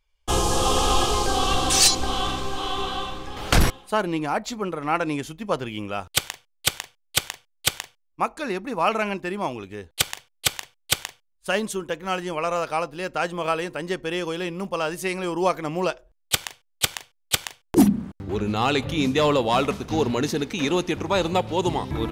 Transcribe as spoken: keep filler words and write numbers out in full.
Sir, நீங்க ஆட்சி பண்ற நாடை நீங்க சுத்தி பார்த்திருக்கீங்களா? மக்கள் எப்படி வாழ்றாங்கன்னு தெரியுமா உங்களுக்கு? சயின்ஸும் டெக்னாலஜியும் வளராத காலத்திலேயே தாஜ்மஹாலையும் தஞ்சை பெரிய கோயிலையும் இன்னும் பல அதிசயங்களையும் உருவாக்கின மூளை. ஒரு நாளைக்கு இந்தியாவில் வாழ்றதுக்கு ஒரு மனுஷனுக்கு இருபத்தி எட்டு ரூபாய் இருந்தா போதுமா? ஒரு